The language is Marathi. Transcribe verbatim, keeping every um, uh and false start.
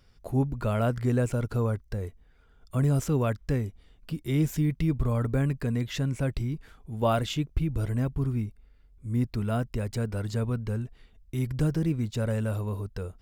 खूप गाळात गेल्यासारखं वाटतंय आणि असं वाटतंय की ए.सी.टी. ब्रॉडबँड कनेक्शनसाठी वार्षिक फी भरण्यापूर्वी मी तुला त्याच्या दर्जाबद्दल एकदा तरी विचारायला हवं होतं.